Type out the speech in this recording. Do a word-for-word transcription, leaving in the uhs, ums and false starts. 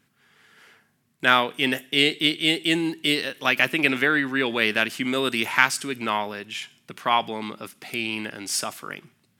Now, in, in, in, in like I think in a very real way, that humility has to acknowledge the problem of pain and suffering.